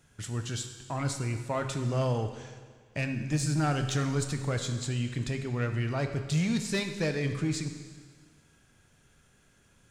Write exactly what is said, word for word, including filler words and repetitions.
were just honestly far too low. And this is not a journalistic question, so you can take it wherever you like, but do you think that increasing